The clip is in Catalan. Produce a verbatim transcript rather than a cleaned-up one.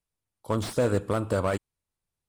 Consta de planta baixa